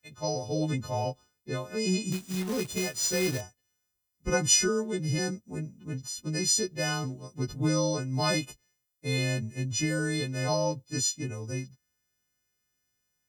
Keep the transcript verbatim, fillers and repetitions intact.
and call a holding call. You know, he, he really can't say that. But I'm sure when him, when, when, when they sit down with Will and Mike and, and Jerry, and they all just, you know, they,